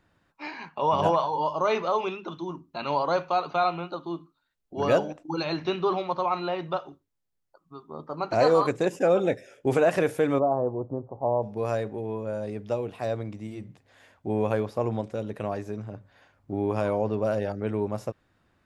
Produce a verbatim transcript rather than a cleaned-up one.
هو هو لا هو قريب قوي من اللي انت بتقوله، يعني هو قريب فعلا فعلا من اللي انت بتقوله. و- بجد. والعيلتين دول هم طبعا اللي هيتبقوا. ب- طب ما انت كده ايوه خلاص. كنت لسه اقول لك، وفي الاخر الفيلم بقى هيبقوا اتنين صحاب وهيبقوا آه، يبداوا الحياه من جديد، وهيوصلوا المنطقه اللي كانوا عايزينها، وهيقعدوا بقى يعملوا مثلا